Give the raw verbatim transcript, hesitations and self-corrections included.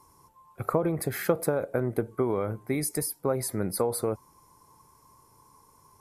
According to Schutter and de Boer, these displacements also